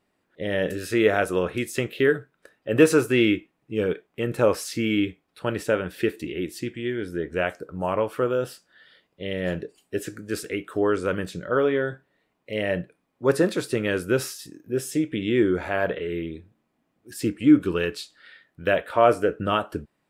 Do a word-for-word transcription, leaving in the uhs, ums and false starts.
And you see it has a little heatsink here. And this is the you know Intel C twenty-seven fifty-eight C P U is the exact model for this. And it's just eight cores, as I mentioned earlier. And what's interesting is this this C P U had a C P U glitch that caused it not to